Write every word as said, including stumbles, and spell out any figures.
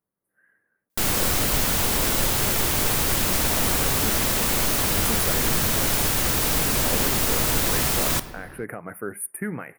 Actually, I caught my first two mice.